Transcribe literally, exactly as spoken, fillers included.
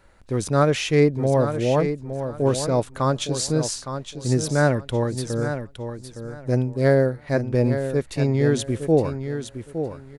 There was not a shade more of warmth or self-consciousness in his manner towards her than there had been fifteen years before.